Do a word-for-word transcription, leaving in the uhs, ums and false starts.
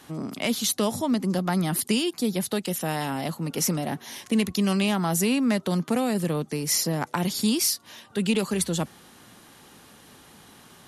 έχει στόχο με την καμπάνια αυτή και γι' αυτό και θα έχουμε και σήμερα την επικοινωνία μαζί με τον πρόεδρο της αρχής, τον κύριο Χρήστο Ζαπ...